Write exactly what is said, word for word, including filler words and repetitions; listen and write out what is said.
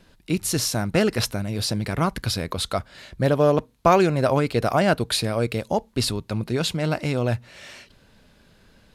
itsessään pelkästään ei ole se, mikä ratkaisee, koska meillä voi olla paljon niitä oikeita ajatuksia ja oikea oppisuutta, mutta jos meillä ei ole